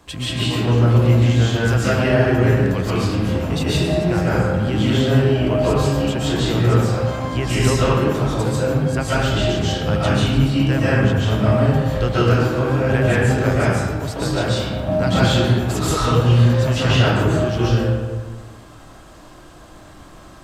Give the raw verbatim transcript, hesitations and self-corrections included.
Oczywiście można powiedzieć, że zasadnie polski jest zgadza, jeżeli polski przedsiębiorca jest dobrym fachowcem, zawsze się a dzięki temu, że mamy dodatkowe ręce pracy w postaci naszych wschodnich sąsiadów, którzy